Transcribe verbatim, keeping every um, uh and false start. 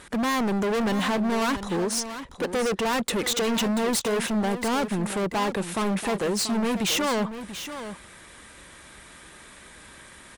The man and the woman had no apples, but they were glad to exchange a nosegay from their garden for a bag of fine feathers, you may be sure.